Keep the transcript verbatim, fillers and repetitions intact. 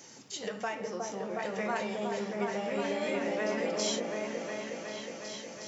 The vibe is also very, very, very, very, very, very rich.